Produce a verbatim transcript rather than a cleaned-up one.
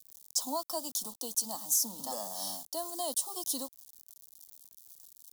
정확하게 기록되어 있지는 않습니다. 네. 때문에 초기 기록